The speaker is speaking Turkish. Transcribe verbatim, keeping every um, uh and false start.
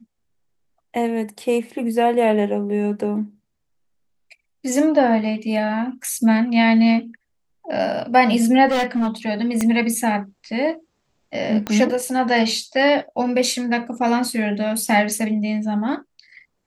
Evet, keyifli güzel yerler alıyordu. Bizim de öyleydi ya kısmen. Yani e, ben İzmir'e de yakın oturuyordum. İzmir'e bir saatti. Hı E, hı. Kuşadası'na da işte on beş yirmi dakika falan sürüyordu servise bindiğin zaman.